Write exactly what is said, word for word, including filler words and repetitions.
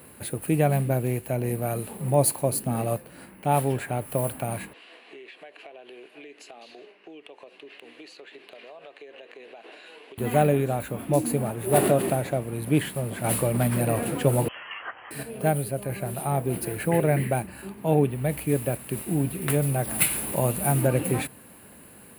Sok figyelembevételével, maszk használat, távolságtartás és megfelelő létszámú pultokat tudtunk biztosítani annak érdekében, hogy az előírások maximális betartásával és biztonsággal menjen a csomag. Természetesen á bé cé sorrendben, ahogy meghirdettük, úgy jönnek az emberek is.